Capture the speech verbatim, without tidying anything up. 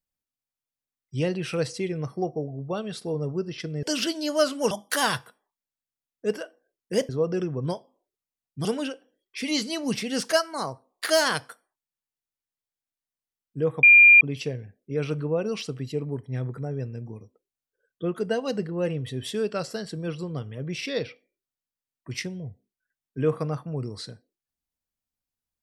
Я лишь растерянно хлопал губами, словно вытащенные. Это же невозможно! Но как? Это... Это из воды рыба, но... Но мы же через Неву, через канал! Как? Леха плечами. Я же говорил, что Петербург необыкновенный город. Только давай договоримся, все это останется между нами. Обещаешь? Почему? Леха нахмурился.